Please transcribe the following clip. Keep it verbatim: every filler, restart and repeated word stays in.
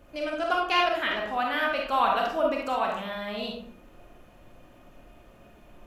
นี่มันก็ต้องแก้ปัญหาเฉพาะหน้าไปก่อนแล้วทนไปก่อนไง